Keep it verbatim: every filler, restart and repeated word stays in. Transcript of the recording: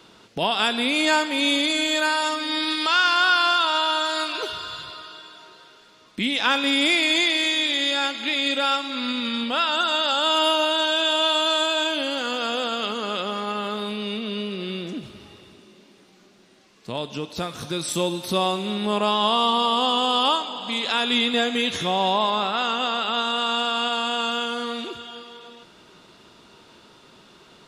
با علی امیرم من، بی علی حقیرم من. تاج و تخت سلطان را بی علی نمیخواهم.